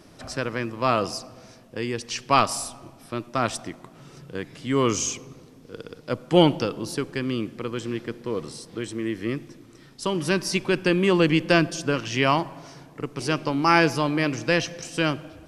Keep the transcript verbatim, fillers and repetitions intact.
que servem de base a este espaço fantástico que hoje aponta o seu caminho para dois mil e catorze a dois mil e vinte. São duzentos e cinquenta mil habitantes da região, representam mais ou menos dez por cento